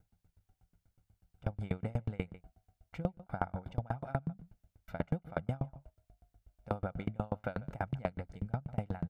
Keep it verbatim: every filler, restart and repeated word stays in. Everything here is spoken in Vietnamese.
Trong nhiều đêm liền, rút vào trong áo ấm và rút vào nhau, tôi và Pino vẫn cảm nhận được những ngón tay lạnh